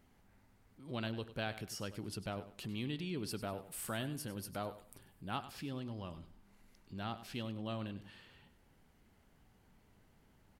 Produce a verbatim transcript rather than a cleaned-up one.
when I look back, it's like it was about community, it was about friends, and it was about not feeling alone. Not feeling alone. And